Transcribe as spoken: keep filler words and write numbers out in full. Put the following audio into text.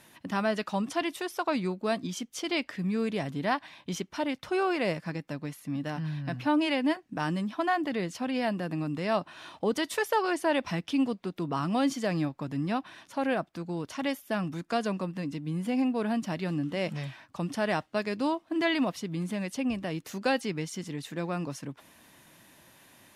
다만 이제 검찰이 출석을 요구한 이십칠 일 금요일이 아니라 이십팔 일 토요일에 가겠다고 했습니다. 음. 그러니까 평일에는 많은 현안들을 처리해야 한다는 건데요. 어제 출석 의사를 밝힌 곳도 또 망원시장이었거든요. 설을 앞두고 차례상, 물가 점검 등 이제 민생 행보를 한 자리였는데 네. 검찰의 압박에도 흔들림 없이 민생을 챙긴다. 이 두 가지 메시지를 주려고 한 것으로